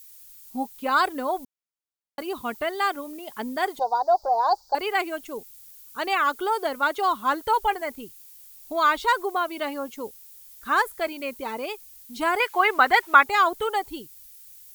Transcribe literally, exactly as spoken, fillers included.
હું ક્યારનો મારી હોટલના રૂમની અંદર જવાનો પ્રયાસ કરી રહ્યો છું, અને આગલો દરવાજો હાલતો પણ નથી. હું આશા ગુમાવી રહ્યો છું, ખાસ કરીને ત્યારે જ્યારે કોઈ મદદ માટે આવતું નથી.